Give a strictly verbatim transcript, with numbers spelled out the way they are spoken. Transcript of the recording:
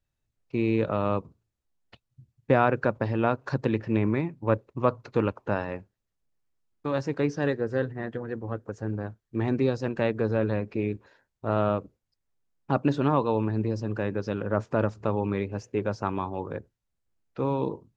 कि अ, प्यार का पहला खत लिखने में वक्त वक्त तो लगता है। तो ऐसे कई सारे गज़ल हैं जो मुझे बहुत पसंद है। मेहंदी हसन का एक गज़ल है कि अ, आपने सुना होगा वो मेहंदी हसन का एक गज़ल, रफ्ता रफ्ता वो मेरी हस्ती का सामा हो गए। तो